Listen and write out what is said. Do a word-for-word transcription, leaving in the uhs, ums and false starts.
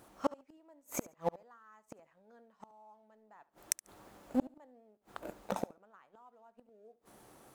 เฮ้ยพี่มันเสียทั้งเวลาเสียทั้งเงินทองมันแบบนี่มันโหมันหลายรอบแล้วว่าพี่บุ๊ก